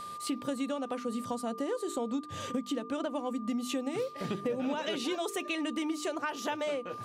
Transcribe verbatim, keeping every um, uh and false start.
Si le président n'a pas choisi France Inter, c'est sans doute qu'il a peur d'avoir envie de démissionner. Et au moins, Régine, on sait qu'elle ne démissionnera jamais.